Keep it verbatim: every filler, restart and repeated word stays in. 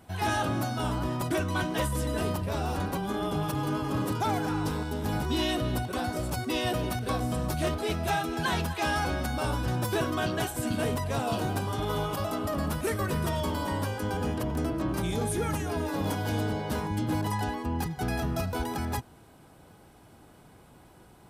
calma, permanece en la calma. Mientras, mientras que pican la calma, permanece en la calma. Rigorito y Osorio.